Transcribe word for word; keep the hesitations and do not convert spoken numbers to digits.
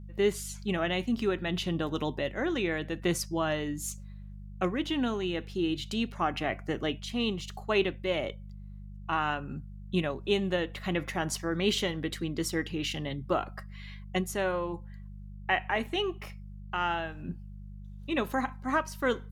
this, you know, and I think you had mentioned a little bit earlier that this was originally a PhD project that like changed quite a bit, um, you know, in the kind of transformation between dissertation and book. And so I, I think, um, you know, for, perhaps for